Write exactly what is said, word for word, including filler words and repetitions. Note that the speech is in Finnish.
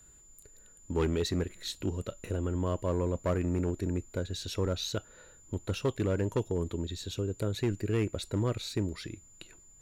Voimme esimerkiksi tuhota elämän maapallolla parin minuutin mittaisessa sodassa, mutta sotilaiden kokoontumisissa soitetaan silti reipasta marssimusiikkia.